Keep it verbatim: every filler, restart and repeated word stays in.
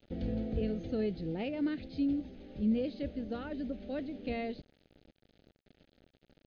Eu sou Edileia Martins e neste episódio do podcast